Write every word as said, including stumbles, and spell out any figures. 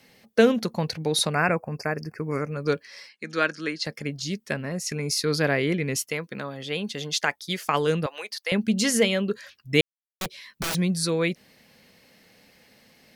tanto contra o Bolsonaro, ao contrário do que o governador Eduardo Leite acredita, né? Silencioso era ele nesse tempo e não a gente. A gente está aqui falando há muito tempo e dizendo, desde dois mil e dezoito,